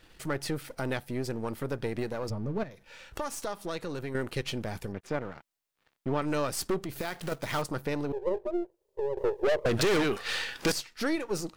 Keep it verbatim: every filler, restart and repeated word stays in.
for my two uh, nephews and one for the baby that was on the way. Plus stuff like a living room, kitchen, bathroom, et cetera. You want to know a spoopy fact about the house my family was in? I do. The street it was